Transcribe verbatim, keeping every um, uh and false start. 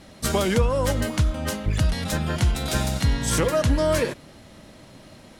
В моем все родное.